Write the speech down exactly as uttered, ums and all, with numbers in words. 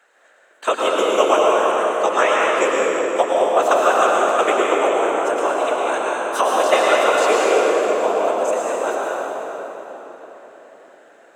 เท่าที่ดูประวัติก็ไม่คือพอบอกว่าสัมภาษณ์เราไปดูประวัติสะท้อนให้เห็นว่าเขาไม่ใช่ว่าเขาเชื่อ